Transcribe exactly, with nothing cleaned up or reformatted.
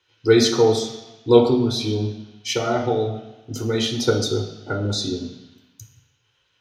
Racecourse, Local Museum, Shire Hall, Information Centre and Museum.